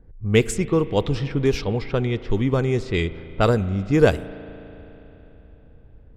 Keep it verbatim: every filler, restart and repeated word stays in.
মেক্সিকোর পথশিশুদের সমস্যা নিয়ে ছবি বানিয়েছে তারা নিজেরাই।